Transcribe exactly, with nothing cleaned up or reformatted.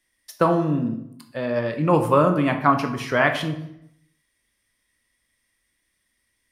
estão é, inovando em Account Abstraction.